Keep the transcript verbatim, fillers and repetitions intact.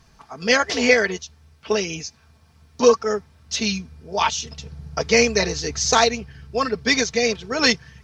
American Heritage plays Booker T. Washington, a game that is exciting. One of the biggest games really